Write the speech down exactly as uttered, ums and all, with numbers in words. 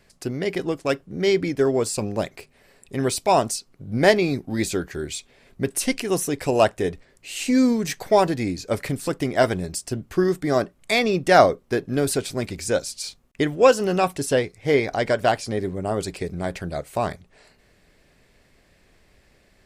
to make it look like maybe there was some link. In response, many researchers meticulously collected huge quantities of conflicting evidence to prove beyond any doubt that no such link exists. It wasn't enough to say, hey, I got vaccinated when I was a kid and I turned out fine.